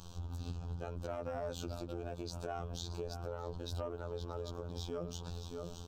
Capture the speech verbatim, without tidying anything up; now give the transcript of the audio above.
D'entrada, substituint aquí trams que estaran orquestraven a les males condicions.